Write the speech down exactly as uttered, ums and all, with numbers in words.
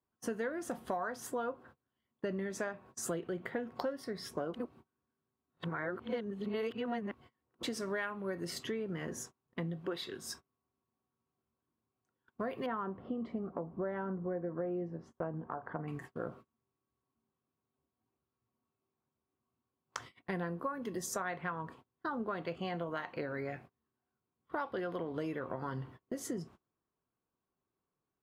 So there is a far slope, then there's a slightly closer slope, which is around where the stream is and the bushes. Right now I'm painting around where the rays of sun are coming through. And I'm going to decide how, how I'm going to handle that area probably a little later on. This is